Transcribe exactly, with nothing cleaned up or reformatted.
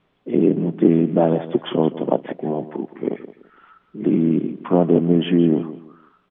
noter la restriction automatique pour que les prendre des mesures